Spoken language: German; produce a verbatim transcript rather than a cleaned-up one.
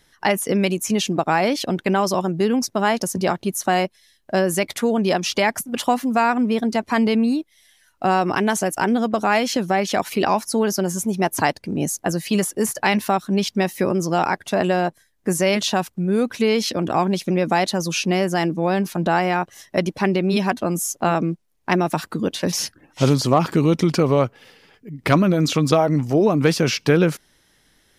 als im medizinischen Bereich und genauso auch im Bildungsbereich. Das sind ja auch die zwei äh, Sektoren, die am stärksten betroffen waren während der Pandemie. Ähm, anders als andere Bereiche, weil ja auch viel aufzuholen ist und es ist nicht mehr zeitgemäß. Also vieles ist einfach nicht mehr für unsere aktuelle Gesellschaft möglich und auch nicht, wenn wir weiter so schnell sein wollen. Von daher, äh, die Pandemie hat uns ähm, einmal wachgerüttelt. Hat uns wachgerüttelt, aber kann man denn schon sagen, wo, an welcher Stelle